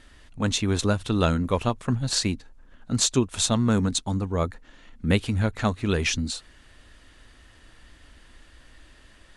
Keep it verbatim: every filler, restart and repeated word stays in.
when she was left alone, got up from her seat and stood for some moments on the rug, making her calculations.